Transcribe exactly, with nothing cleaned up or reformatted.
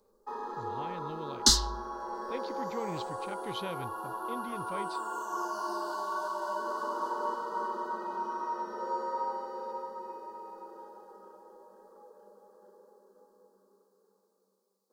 from high and low alike. Thank you for joining us for Chapter seven of Indian Fights.